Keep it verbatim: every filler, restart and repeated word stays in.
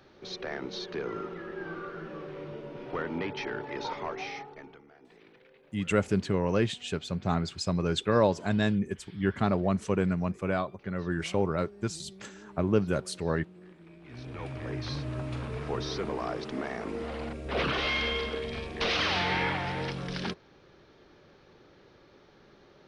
Stand still, where nature is harsh and demanding. You drift into a relationship sometimes with some of those girls, and then it's you're kind of one foot in and one foot out, looking over your shoulder. I, this is, I lived that story. It's no place for civilized man.